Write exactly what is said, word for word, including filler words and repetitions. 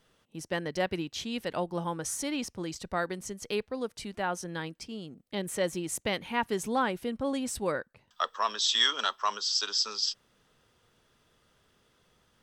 He's been the deputy chief at Oklahoma City's police department since April of two thousand nineteen and says he's spent half his life in police work. I promise you and I promise citizens